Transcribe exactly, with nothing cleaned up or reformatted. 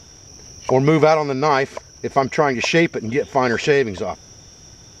or move out on the knife if I'm trying to shape it and get finer shavings off.